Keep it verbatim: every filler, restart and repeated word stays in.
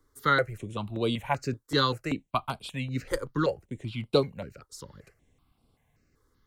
therapy, for example, where you've had to delve deep, but actually you've hit a block because you don't know that side.